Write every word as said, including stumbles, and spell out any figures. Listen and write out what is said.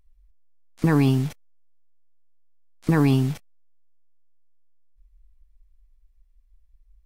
Marine. Marine.